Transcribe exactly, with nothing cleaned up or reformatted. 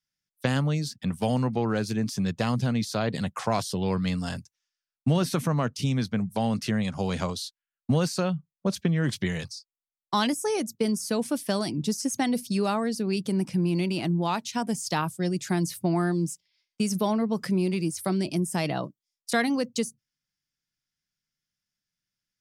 families and vulnerable residents in the downtown east side and across the lower mainland. Melissa from our team has been volunteering at Holy House. Melissa, what's been your experience? Honestly, it's been so fulfilling just to spend a few hours a week in the community and watch how the staff really transforms these vulnerable communities from the inside out. Starting with just